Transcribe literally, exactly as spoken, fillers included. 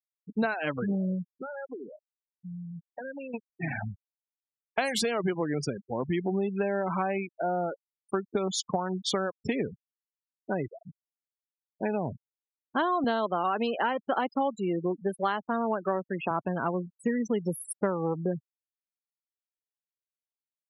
Not everyone. Mm. Not everyone. Mm. And I mean, yeah. I understand what people are going to say. Poor people need their high uh, fructose corn syrup too. No, you don't. I don't. I don't know, though. I mean, I, I told you, this last time I went grocery shopping, I was seriously disturbed